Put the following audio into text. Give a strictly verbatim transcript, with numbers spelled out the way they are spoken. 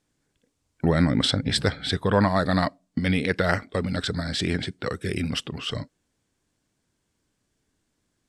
luennoimassa niistä. Se korona-aikana meni etätoiminnaksi, mä en siihen sitten oikein innostunut. Se on